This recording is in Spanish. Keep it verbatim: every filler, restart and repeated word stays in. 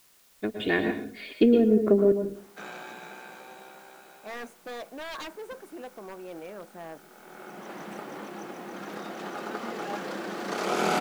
No, claro. Y bueno, y como, Este, no, hasta eso que sí lo tomó bien, ¿eh? O sea,